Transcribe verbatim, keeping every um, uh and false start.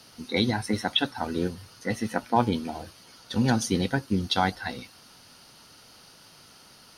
年紀也四十出頭了，這四十多年來，總有事你不願再提